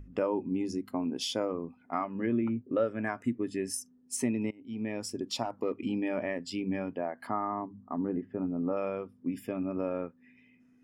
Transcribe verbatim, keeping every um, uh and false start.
dope music on the show. I'm really loving how people just sending in emails to the chop up email at gmail dot com. I'm really feeling the love. We feeling the love.